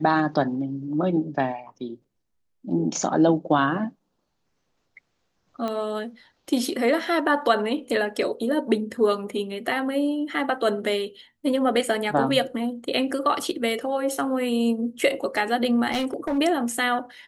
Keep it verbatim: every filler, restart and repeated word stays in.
ba tuần mình mới định về thì mình sợ lâu quá. Ờ, thì chị thấy là hai ba tuần ấy thì là kiểu ý là bình thường thì người ta mới hai ba tuần về. Thế nhưng mà bây giờ nhà có Vâng, việc này thì em cứ gọi chị về thôi, xong rồi chuyện của cả gia đình mà em cũng không biết làm sao.